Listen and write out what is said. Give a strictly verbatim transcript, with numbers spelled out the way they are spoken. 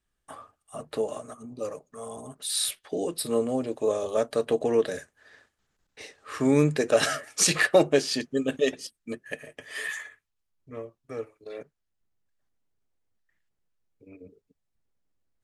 あとは何だろうな。スポーツの能力が上がったところで、ふーんって感じかもしれないしね。なんだろうね。うん